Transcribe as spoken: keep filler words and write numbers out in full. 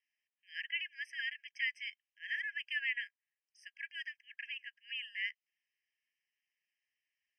மார்கழி மாசம் ஆரம்பிச்சாச்சு, அலாரம் வைக்க வேணாம். சுப்ரபாதம் போட்டுருவீங்க கோயில்ல.